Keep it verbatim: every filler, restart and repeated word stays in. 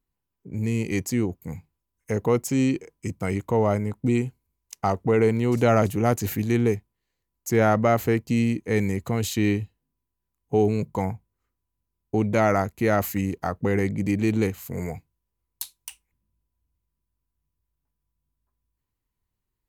ní etí òkun. Ẹ̀kọ́ tí ìtàn yìí kọ́ wa ni pé àpẹẹrẹ ni ó dára jù láti fi lélẹ̀ tí a bá fẹ́ kí ẹnìkan ṣe ohun kan. Ó dára kí a fi àpẹẹrẹ gidi lélẹ̀ fún wọn.